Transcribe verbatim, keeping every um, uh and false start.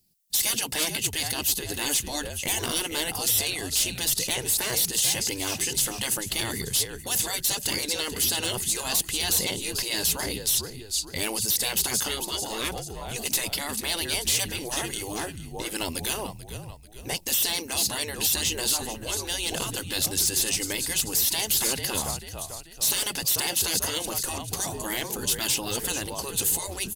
Schedule package pickups through the dashboard and automatically see your cheapest and fastest shipping options from different carriers, with rates up to eighty-nine percent off U S P S and U P S rates. And with the Stamps dot com mobile app, you can take care of mailing and shipping wherever you are, even on the go. Make the same no-brainer decision as over one million other business decision makers with Stamps dot com. Sign up at Stamps dot com with code PROGRAM for a special offer that includes a four-week